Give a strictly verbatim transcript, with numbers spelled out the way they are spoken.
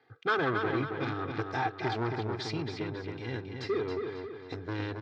Not everybody, um, but that is one thing we've seen again and again too. And then